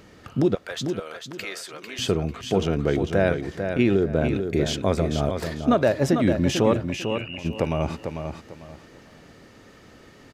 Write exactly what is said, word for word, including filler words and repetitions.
Budapestről, Budapestről készül a műsorunk, Pozsonyba jut el, élőben, élőben és azonnal. azonnal. Na de ez egy űrműsor, mondtam a...